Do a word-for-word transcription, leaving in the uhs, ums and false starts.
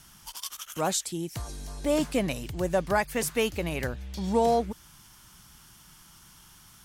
Brush teeth. Baconate with a breakfast Baconator. Roll